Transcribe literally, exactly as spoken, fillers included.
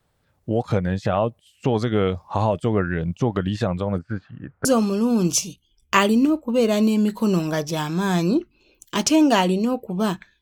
我可能想要做这个好好做个人，做个理想中的自己。omulungi alina okubeera n'emikono nga gy'amaanyi ate ng'alina okuba